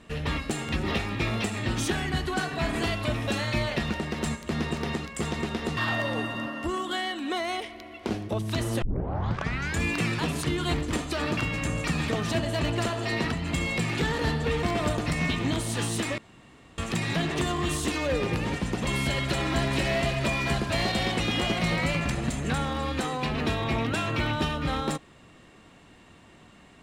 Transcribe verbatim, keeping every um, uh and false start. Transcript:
Je ne dois pas être fait pour aimer, professeur. Assuré pourtant, quand j'allais à l'école, que depuis moi, il ne se suivait un cœur aussi doué pour cette matière qu'on appelle aimé. Non, non, non, non, non, non.